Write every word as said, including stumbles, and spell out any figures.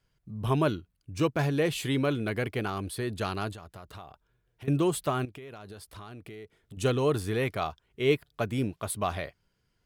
भंमल, जो पहले श्रीमल नगर के नाम से जाना जाता था, हिंदुस्तान के राजस्थान के जलोर ज़िले का एक कदीम कस्बा है।